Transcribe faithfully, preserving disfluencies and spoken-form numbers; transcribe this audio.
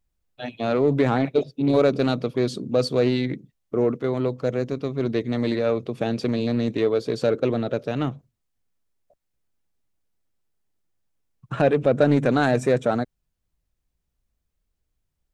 नहीं यार, वो बिहाइंड द सीन हो रहे थे ना, तो फिर बस वही रोड पे वो लोग कर रहे थे तो फिर देखने मिल गया। वो तो फैन से मिलने नहीं दिए, बस ये सर्कल बना रहता है ना। अरे पता नहीं था ना, ऐसे अचानक।